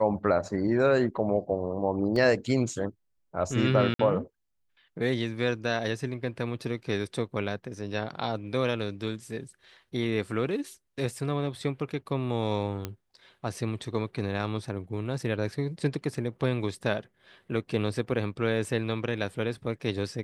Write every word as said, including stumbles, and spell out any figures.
Complacida y como, como niña de quince así tal Ujú. cual. Oye, es verdad, a ella sí le encanta mucho lo que es los chocolates, ella adora los dulces. Y de flores, es una buena opción porque como hace mucho como que no le damos algunas y la verdad es que siento que se le pueden gustar. Lo que no sé, por ejemplo, es el nombre de las flores porque yo sé